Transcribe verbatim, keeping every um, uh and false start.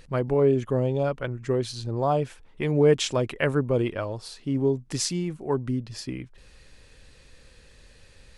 My boy is growing up and rejoices in life, in which, like everybody else, he will deceive or be deceived.